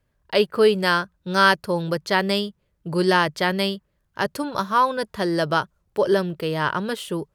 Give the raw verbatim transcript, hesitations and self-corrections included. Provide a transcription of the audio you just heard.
ꯑꯩꯈꯣꯏꯅ ꯉꯥ ꯊꯣꯡꯕ ꯆꯥꯅꯩ, ꯒꯨꯂꯥ ꯆꯥꯅꯩ, ꯑꯊꯨꯝ ꯑꯍꯥꯎꯅ ꯊꯜꯂꯕ ꯄꯣꯠꯂꯝ ꯀꯌꯥ ꯑꯃꯁꯨ